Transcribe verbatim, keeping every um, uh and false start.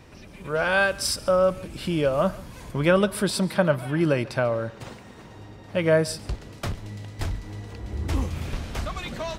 Rats up here. We gotta look for some kind of relay tower. Hey guys. Somebody call